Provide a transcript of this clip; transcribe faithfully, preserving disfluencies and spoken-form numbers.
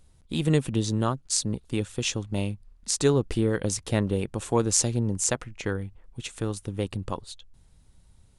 Even if it does not submit, the official may still appear as a candidate before the second and separate jury which fills the vacant post.